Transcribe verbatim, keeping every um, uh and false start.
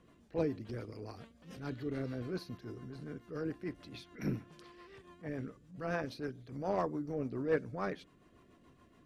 played together a lot. And I'd go down there and listen to them. It was in the early fifties. And Brian said, tomorrow we're going to the Red and Whites